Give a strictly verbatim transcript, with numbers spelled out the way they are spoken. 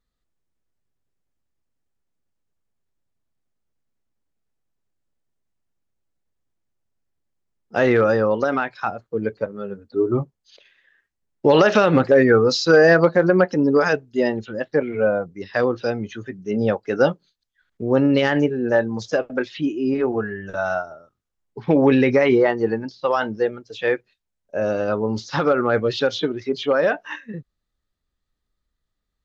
ايوه ايوه، والله معك حق في كل الكلام اللي بتقوله. والله فاهمك، ايوه، بس يعني بكلمك ان الواحد يعني في الاخر آه، بيحاول فاهم يشوف الدنيا وكده، وان يعني ال- المستقبل فيه ايه وال آه، واللي جاي، يعني لان انت طبعا زي ما انت شايف آه، والمستقبل ما يبشرش بالخير شويه.